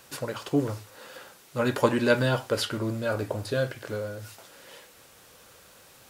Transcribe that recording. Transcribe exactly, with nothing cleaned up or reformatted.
on les retrouve dans les produits de la mer parce que l'eau de mer les contient et puis que le...